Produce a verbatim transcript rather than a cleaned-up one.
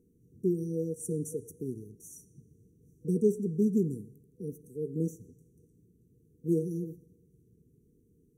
to our sense experience. That is the beginning of cognition. We have